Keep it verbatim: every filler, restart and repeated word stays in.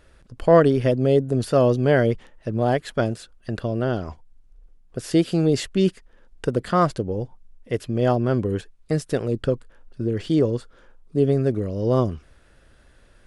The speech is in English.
The party had made themselves merry at my expense until now. But seeking me speak to the constable, its male members instantly took to their heels, leaving the girl alone.